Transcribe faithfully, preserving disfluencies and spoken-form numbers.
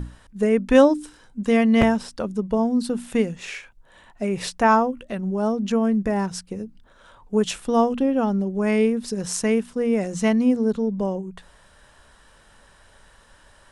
They built their nest of the bones of fish, a stout and well-joined basket, which floated on the waves as safely as any little boat.